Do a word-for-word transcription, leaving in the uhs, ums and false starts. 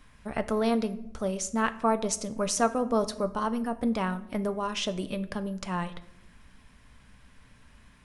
at the landing place not far distant where several boats were bobbing up and down in the wash of the incoming tide.